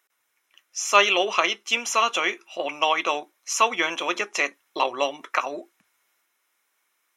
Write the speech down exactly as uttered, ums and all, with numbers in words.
細佬喺尖沙咀河內道收養左一隻流浪狗